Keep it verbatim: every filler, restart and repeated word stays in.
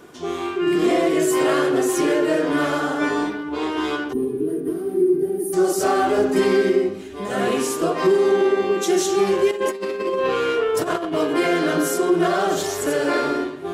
Gdje je strana sjeverna, desno sada ti, na istoku ćeš vidjeti, tamo gdje nam su naš cel.